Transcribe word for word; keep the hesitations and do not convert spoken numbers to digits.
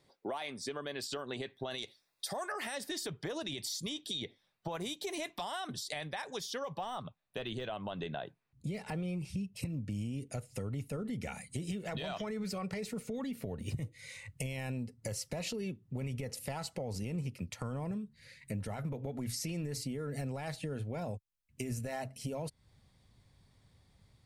Ryan Zimmerman has certainly hit plenty. Turner has this ability. It's sneaky, but he can hit bombs. And that was sure a bomb that he hit on Monday night. Yeah, I mean, he can be a thirty thirty guy. He, at yeah. one point, he was on pace for forty forty. And especially when he gets fastballs in, he can turn on them and drive them. But what we've seen this year and last year as well is that he also